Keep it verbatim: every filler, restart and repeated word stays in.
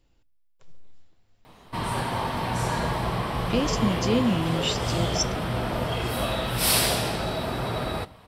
песня день и ночь с текстом